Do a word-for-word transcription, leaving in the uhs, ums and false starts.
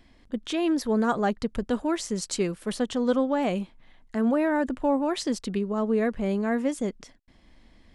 But James will not like to put the horses to for such a little way, and where are the poor horses to be while we are paying our visit?"